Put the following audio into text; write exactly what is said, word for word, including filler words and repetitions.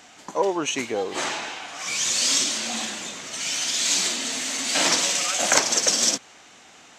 Over she goes.